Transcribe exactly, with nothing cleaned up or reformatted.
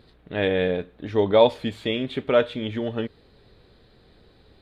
é, jogar o suficiente para atingir um ranking